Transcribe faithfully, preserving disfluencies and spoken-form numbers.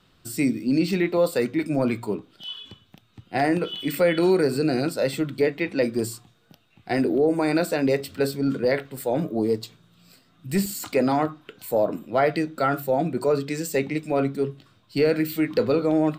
See, initially it was cyclic molecule, and if I do resonance, I should get it like this, and O minus and H plus will react to form OH. This cannot form. Why it can't form? Because it is a cyclic molecule. Here if we double bond